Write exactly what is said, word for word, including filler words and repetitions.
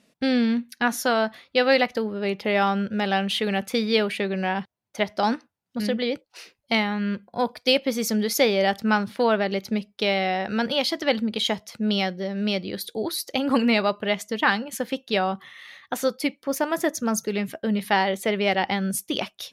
Mm, alltså jag var ju lakto-vegetarian mellan tjugohundratio och tjugohundratretton måste mm. det blivit. Um, och det är precis som du säger att man får väldigt mycket, man ersätter väldigt mycket kött med, med just ost. En gång när jag var på restaurang så fick jag, alltså typ på samma sätt som man skulle ungefär servera en stek